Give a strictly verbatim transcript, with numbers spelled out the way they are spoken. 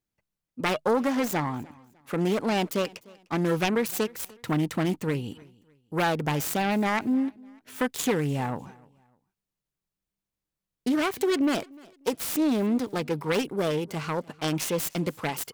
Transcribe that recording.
by Olga Hazan from The Atlantic on November sixth, twenty twenty-three. Read by Sarah Naughton for Curio. You have to admit, it seemed like a great way to help anxious and depressed